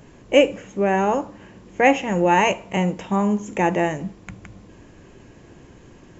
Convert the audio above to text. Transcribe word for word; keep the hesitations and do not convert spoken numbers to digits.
Acwell Fresh and White and Tong's Garden